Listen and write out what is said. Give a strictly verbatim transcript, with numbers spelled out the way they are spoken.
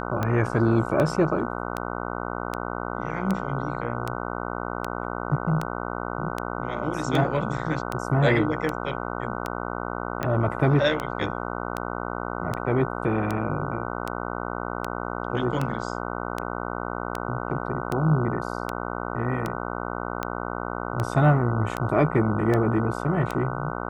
آه، هي في ال... في آسيا طيب. يا عم في امريكا يا عم. معقول اسمها اسمها برضه اسمها اجيب ايه؟ لك اكتر من كده. آه، مكتبة حاول كده. مكتبة آه، مكتبة الكونجرس. مكتبة الكونجرس. ايه، بس انا مش متأكد من الإجابة دي، بس ماشي.